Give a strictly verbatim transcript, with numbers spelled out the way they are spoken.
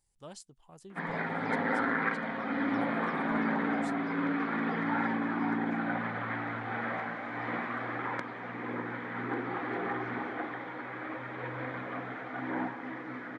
Thus, the positive part becomes